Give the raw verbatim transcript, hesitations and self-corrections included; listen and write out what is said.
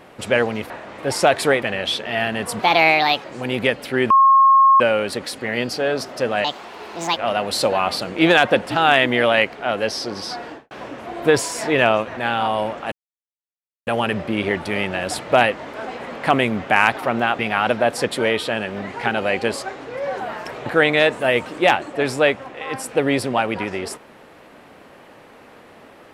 It's better when you the sucks rate finish, and it's better like when you get through those experiences to like, like, it's like, oh, that was so awesome. Even at the time, you're like, oh, this is this, you know, now I don't want to be here doing this. But coming back from that, being out of that situation and kind of like just conquering it, like, yeah, there's like, it's the reason why we do these.